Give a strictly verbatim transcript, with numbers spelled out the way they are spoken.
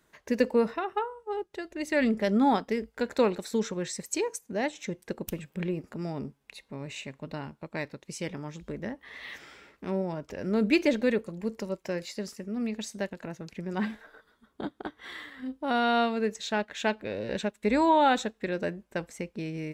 Ты такой: ха-ха, вот чё-то весёленькое. Но ты как только вслушиваешься в текст, да, чуть-чуть, ты такой понимаешь: блин, камон, типа вообще куда, какая тут веселье может быть, да? Вот. Но бит, я же говорю, как будто вот э, четырнадцать лет, ну, мне кажется, да, как раз во времена. А, Вот эти шаг, шаг, э, шаг вперед, шаг вперед, там всякие